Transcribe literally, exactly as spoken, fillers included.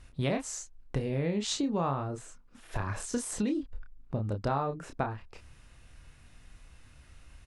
Yes, there she was, fast asleep on the dog's back.